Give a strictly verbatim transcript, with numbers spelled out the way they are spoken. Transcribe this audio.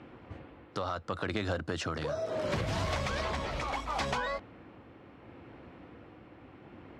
तो हाथ पकड़ के घर पे छोड़ेगा।